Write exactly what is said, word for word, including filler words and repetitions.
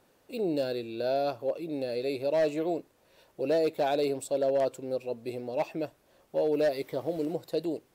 إنا لله وإنا إليه راجعون أولئك عليهم صلوات من ربهم ورحمة وأولئك هم المهتدون.